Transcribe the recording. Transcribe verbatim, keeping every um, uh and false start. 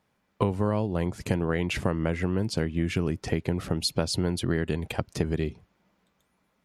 Overall length can range from measurements are usually taken from specimens reared in captivity.